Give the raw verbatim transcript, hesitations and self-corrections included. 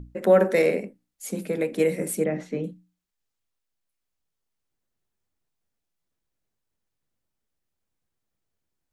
deporte, si es que le quieres decir así.